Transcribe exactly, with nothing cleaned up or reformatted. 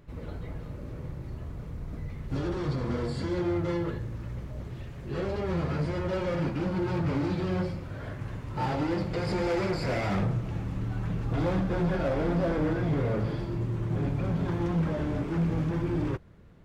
Tenemos ofreciendo, tenemos ofreciendo los indígenas bolillos a diez pesos la bolsa. diez pesos la bolsa de bolillos.